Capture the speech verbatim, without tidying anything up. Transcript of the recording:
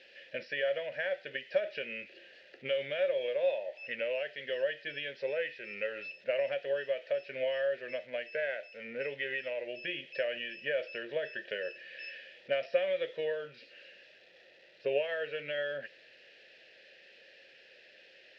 And see, I don't have to be touching no metal at all. You know, I can go right through the insulation. There's, I don't have to worry about touching wires or nothing like that. And it'll give you an audible beep telling you, yes, there's electric there. Now, some of the cords, the wires in there,